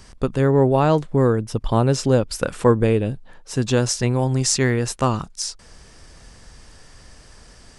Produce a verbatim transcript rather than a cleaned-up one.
But there were wild words upon his lips that forbade it, suggesting only serious thoughts.